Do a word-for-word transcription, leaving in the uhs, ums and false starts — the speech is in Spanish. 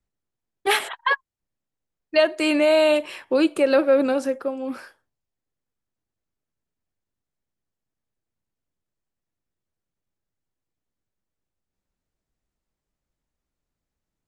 Le atiné. Uy, qué loco, no sé cómo.